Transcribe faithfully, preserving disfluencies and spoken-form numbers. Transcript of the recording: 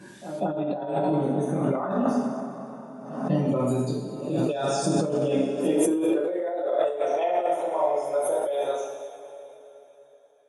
Entonces, ya súper bien. Excelente regalo. Ahí nos vemos, tomamos unas cervezas.